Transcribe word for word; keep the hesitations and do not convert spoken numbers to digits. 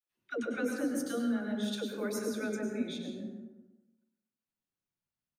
But the president still managed to force his resignation.